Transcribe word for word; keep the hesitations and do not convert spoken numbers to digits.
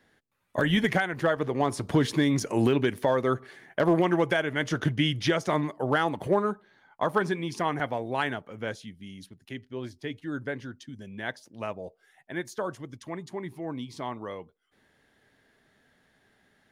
Are you the kind of driver that wants to push things a little bit farther? Ever wonder what that adventure could be just on around the corner? Our friends at Nissan have a lineup of S U Vs with the capabilities to take your adventure to the next level. And it starts with the twenty twenty-four Nissan Rogue.